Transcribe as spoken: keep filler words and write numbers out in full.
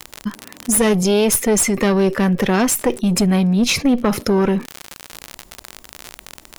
Задействуй световые контрасты и динамичные повторы.